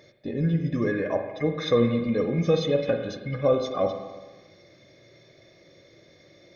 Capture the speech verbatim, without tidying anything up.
Der individuelle Abdruck soll neben der Unversehrtheit des Inhalts auch